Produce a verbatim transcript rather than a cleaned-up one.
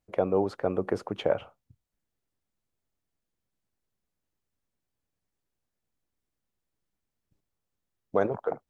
que ando buscando qué escuchar. Bueno, pero